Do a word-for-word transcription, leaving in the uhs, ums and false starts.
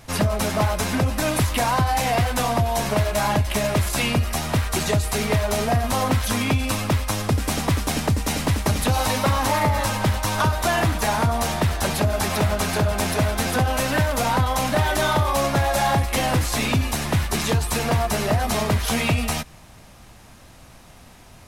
Tell me about the blue, blue sky, and all that I can see is just a yellow lemon tree. I'm turning my head up and down, I'm turning, turning, turning, turning, turning around, and all that I can see is just another lemon tree.